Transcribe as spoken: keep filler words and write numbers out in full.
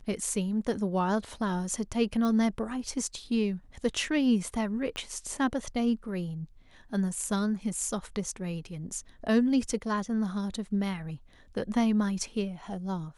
It seemed that the wild flowers had taken on their brightest hue, the trees their richest Sabbath-day green, and the sun his softest radiance, only to gladden the heart of Mary, that they might hear her laugh.